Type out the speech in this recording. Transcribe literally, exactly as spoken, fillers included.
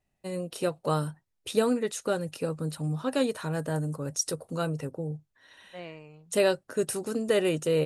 기업과 비영리를 추구하는 기업은 정말 확연히 다르다는 거에 진짜 공감이 되고 네. 제가 그 두 군데를 이제